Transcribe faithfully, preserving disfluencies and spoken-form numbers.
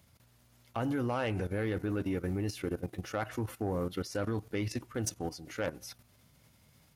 Underlying the variability of administrative and contractual forms are several basic principles and trends.